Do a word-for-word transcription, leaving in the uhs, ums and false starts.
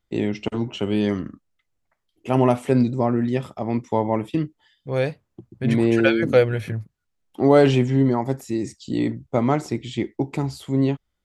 Et euh, je t'avoue que j'avais euh, clairement la flemme de devoir le lire avant de pouvoir voir le film. Ouais. Mais du coup, tu l'as vu Mais quand même, le film. ouais, j'ai vu, mais en fait, c'est ce qui est pas mal, c'est que j'ai aucun souvenir.